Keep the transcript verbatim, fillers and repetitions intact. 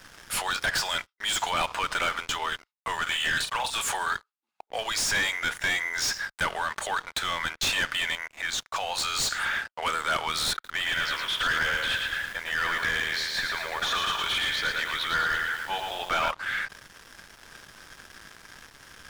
for his excellent musical output that I've enjoyed over the years, but also for always saying the things that were important to him and championing his causes, whether that was veganism, straight edge in the early days, to the more social issues that he was very vocal about.